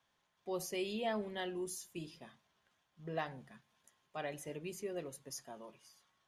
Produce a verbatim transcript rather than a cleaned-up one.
Poseía una luz fija, blanca, para el servicio de los pescadores.